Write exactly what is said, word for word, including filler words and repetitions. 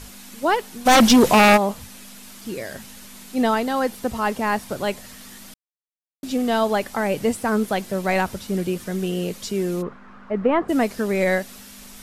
what led you all here? You know, I know it's the podcast, but like, did you know, like, all right, this sounds like the right opportunity for me to advance in my career,